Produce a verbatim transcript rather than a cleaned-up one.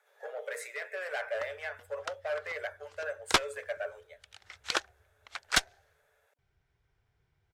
Como presidente de la Academia, formó parte de la Junta de Museos de Cataluña.